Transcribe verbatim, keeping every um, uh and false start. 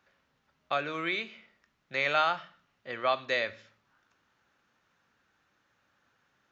Alluri Neila and Ramdev